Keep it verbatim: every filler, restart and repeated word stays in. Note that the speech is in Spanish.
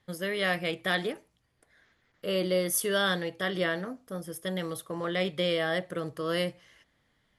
de viaje a Italia. Él es ciudadano italiano, entonces tenemos como la idea de pronto de